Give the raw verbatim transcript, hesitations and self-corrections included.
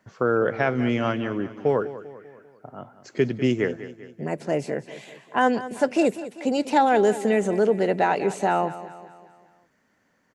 for having me on your report. Uh, it's good to be here. My pleasure. Um, so Keith, can you tell our listeners a little bit about yourself?